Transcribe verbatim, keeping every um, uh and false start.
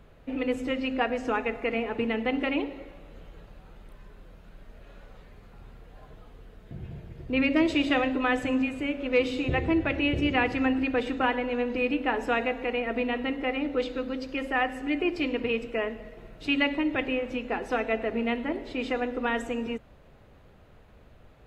Minister जी का भी स्वागत करें, अभिनंदन करें। निवेदन श्री श्रवण कुमार सिंह जी से कि वे श्री लखन पटेल जी राज्य मंत्री पशुपालन एवं डेयरी का स्वागत करें, अभिनंदन करें। पुष्प गुच्छ के साथ स्मृति चिन्ह भेजकर श्री लखन पटेल जी का स्वागत अभिनंदन। श्री श्रवण कुमार सिंह जी